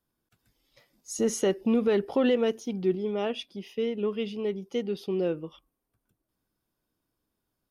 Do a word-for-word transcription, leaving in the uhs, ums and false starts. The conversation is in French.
C'est cette nouvelle problématique de l'image qui fait l'originalité de son œuvre.